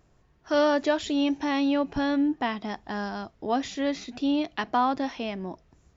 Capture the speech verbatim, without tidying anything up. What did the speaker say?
Her Josh in pen open, but uh, what should she think about him?